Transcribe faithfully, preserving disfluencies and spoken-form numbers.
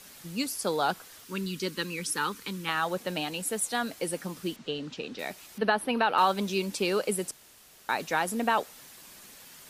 used to look when you did them yourself, and now with the Mani system is a complete game changer. The best thing about Olive and June too is it's dry. It dries in about